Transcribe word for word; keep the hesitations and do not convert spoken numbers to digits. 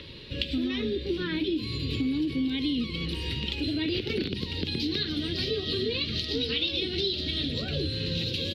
সোনাম কুমারী সোনাম কুমারী তোর বাড়ি এখানে? না, আমার বাড়ি ওখানে।